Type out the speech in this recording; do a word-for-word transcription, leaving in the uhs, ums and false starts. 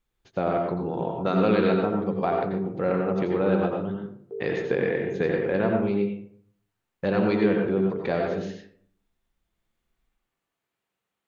Estaba como dándole lata a mi papá que me comprara una figura de Batman. Este, se- era muy, era muy divertido porque a veces